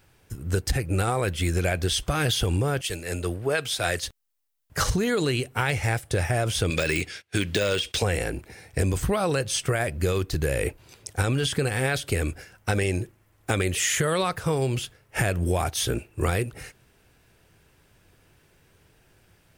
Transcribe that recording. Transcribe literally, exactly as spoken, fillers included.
the technology that I despise so much and, and the websites. Clearly, I have to have somebody who does plan. And before I let Strack go today, I'm just going to ask him, I mean, I mean, Sherlock Holmes had Watson, right?